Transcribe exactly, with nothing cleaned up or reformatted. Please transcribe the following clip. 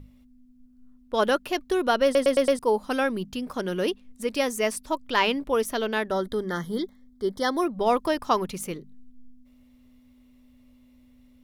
পদক্ষেপটোৰ বাবে কৌশলৰ মিটিংখনলৈ যেতিয়া জ্যেষ্ঠ ক্লায়েণ্ট পৰিচালনাৰ দলটো নাহিল তেতিয়া মোৰ বৰকৈ খং উঠিছিল।